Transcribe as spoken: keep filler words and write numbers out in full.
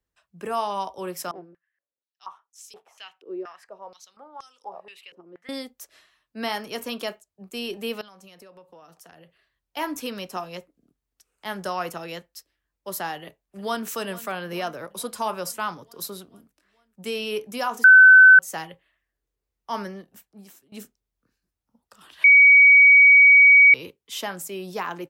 bra och liksom ja, fixat och jag ska ha massa mål och hur ska jag ta mig dit. Men jag tänker att det, det är väl någonting att jobba på. Att så här, en timme i taget, en dag i taget och så här, one foot in front of the other. Och så tar vi oss framåt. Och så, det, det är alltid så här, ja men, you, you, oh God. Det känns ju jävligt